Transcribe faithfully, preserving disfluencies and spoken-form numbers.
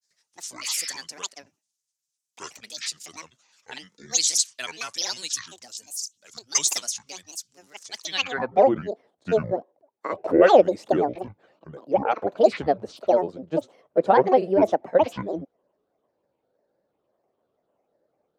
That's nice to down to write a recommendation for them. I mean, which is, and I'm not the only team who does this, but I think most of us are doing this. We're reflecting on your ability to acquire these skills and your application of the skills, and just, we're talking about you as a person.